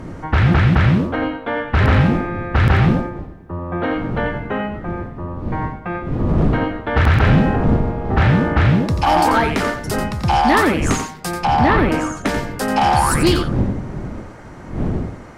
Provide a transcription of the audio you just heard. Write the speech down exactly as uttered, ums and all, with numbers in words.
Nice! Nice! Sweet!